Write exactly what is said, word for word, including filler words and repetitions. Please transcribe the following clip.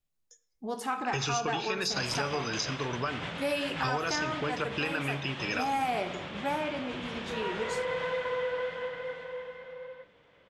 We'll talk about En sus how that works orígenes in a aislado del second. centro urbano, They uh, ahora se found that encuentra the buildings plenamente are integrado. red, red in the E E G, which